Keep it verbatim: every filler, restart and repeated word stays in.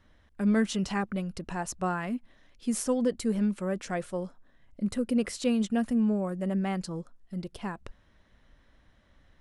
A merchant happening to pass by, he sold it to him for a trifle, and took in exchange nothing more than a mantle and a cap.